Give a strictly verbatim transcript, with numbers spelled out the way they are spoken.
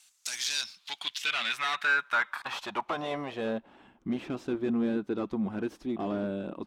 Takže pokud teda neznáte, tak ještě doplním, že Míšo se věnuje teda tomu herectví, ale od